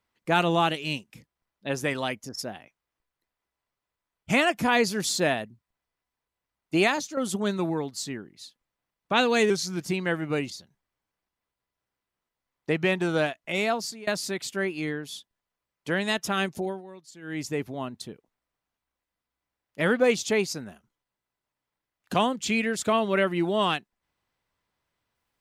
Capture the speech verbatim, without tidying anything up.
got a lot of ink, as they like to say. Hannah Kaiser said, the Astros win the World Series. By the way, this is the team everybody's seen. They've been to the A L C S six straight years. During that time, four World Series, they've won two. Everybody's chasing them. Call them cheaters, call them whatever you want.